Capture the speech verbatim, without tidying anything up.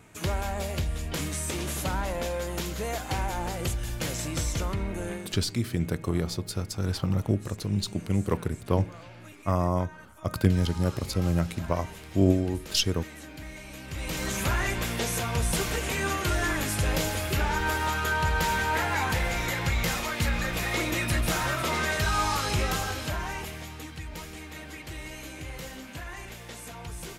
Český fintechový asociace, kde jsme měli takovou pracovní skupinu pro krypto a aktivně, řekněme, pracujeme nějaký dva, půl, tři roky.